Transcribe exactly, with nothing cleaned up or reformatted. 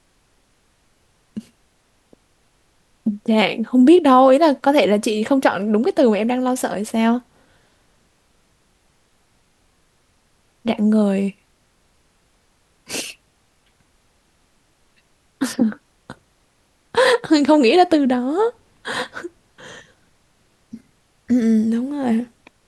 Dạ không biết đâu, ý là có thể là chị không chọn đúng cái từ mà em đang lo sợ hay sao? Rạng ngời. Không nghĩ ra từ đó. Ừ, ừ, đúng rồi.